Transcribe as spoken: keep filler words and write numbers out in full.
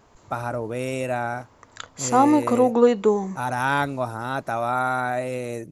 Pájaro Vera. Самый eh, круглый дом. Arango, ajá, estaba eh,